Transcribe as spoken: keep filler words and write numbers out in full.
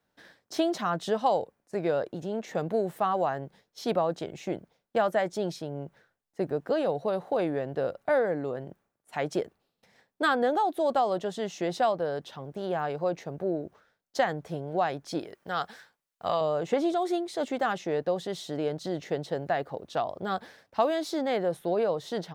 清查之后，这个已经全部发完细胞简讯，要再进行这个歌友会会员的二轮裁剪。那能够做到的就是学校的场地啊，也会全部暂停外界。那呃，学习中心、社区大学都是实联制全程戴口罩。那桃园市内的所有市场